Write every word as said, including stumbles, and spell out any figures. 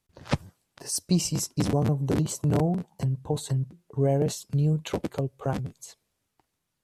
The species is one of the least known and possibly rarest neotropical primates.